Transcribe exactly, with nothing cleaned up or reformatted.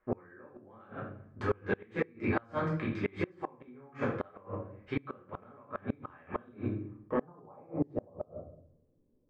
व्हडलो हुंवार धर्तरेच्या इतिहासांत कितलेशेच फावटी येवंक शकतालो ही कल्पना लोकांनी भायर मारली तेन्ना वायट दिसलें म्हाका.